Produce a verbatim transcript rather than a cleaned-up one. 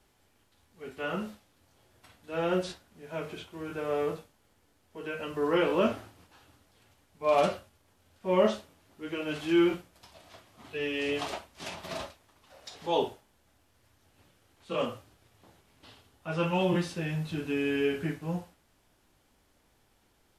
with them. Then you have to screw it out for the umbrella. But first we're gonna do the bulb. So, as I'm always saying to the people,